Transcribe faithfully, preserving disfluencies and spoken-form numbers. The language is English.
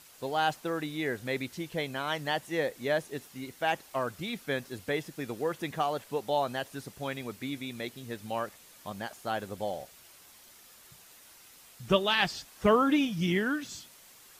the last thirty years. Maybe T K nine, that's it. Yes, it's the fact our defense is basically the worst in college football, and that's disappointing with B V making his mark on that side of the ball. The last thirty years?